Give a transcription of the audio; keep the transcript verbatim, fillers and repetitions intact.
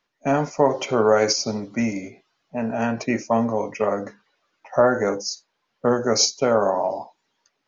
Amphotericin B, an antifungal drug, targets ergosterol.